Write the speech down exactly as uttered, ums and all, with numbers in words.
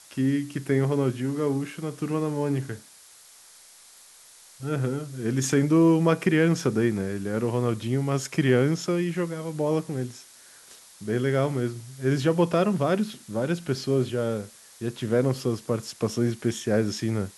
que, que tem o Ronaldinho Gaúcho na Turma da Mônica. Aham. Ele sendo uma criança daí, né? Ele era o Ronaldinho, mas criança e jogava bola com eles. Bem legal mesmo. Eles já botaram vários, várias pessoas já, já tiveram suas participações especiais assim na,